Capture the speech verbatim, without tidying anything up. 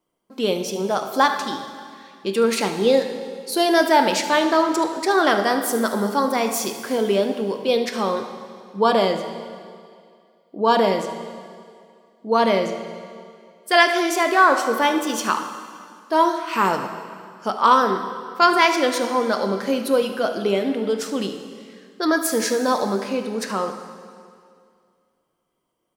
典型的 flap-t， 也就是闪音。所以呢，在美式发音当中，这样两个单词呢，我们放在一起可以连读，变成 what is what is what is。 再来看一下第二处发音技巧，当 have 和 on 放在一起的时候呢，我们可以做一个连读的处理。那么此时呢，我们可以读成